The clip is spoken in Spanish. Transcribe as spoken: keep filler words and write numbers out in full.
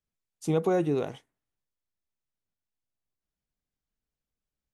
Sí me puede ayudar.